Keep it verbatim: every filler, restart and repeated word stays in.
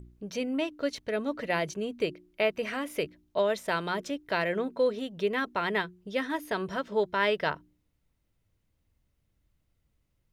जिनमें कुछ प्रमुख राजनीतिक, ऐतिहासिक और सामाजिक कारणों को ही गिना पाना यहाँ संभव हो पाएगा।